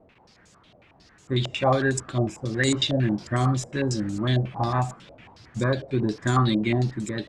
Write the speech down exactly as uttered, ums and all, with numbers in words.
They shouted consolation and promises and went off back to the town again to get